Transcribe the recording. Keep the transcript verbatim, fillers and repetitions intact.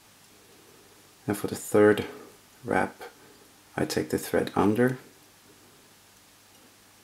And for the third wrap, I take the thread under